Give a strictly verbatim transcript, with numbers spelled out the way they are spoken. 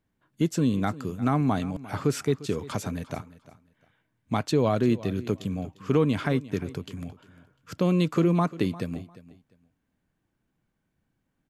いつになく何枚もラフスケッチを重ねた。街を歩いている時も、風呂に入っている時も、布団にくるまっていても、